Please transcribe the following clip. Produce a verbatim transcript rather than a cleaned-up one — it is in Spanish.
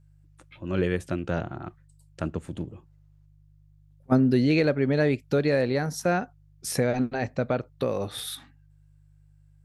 ¿O no le ves tanta, tanto futuro? Cuando llegue la primera victoria de Alianza, se van a destapar todos.